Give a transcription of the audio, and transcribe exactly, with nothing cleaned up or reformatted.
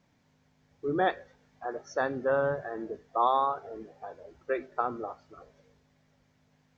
We met Alexander and the bar and had a great time last night.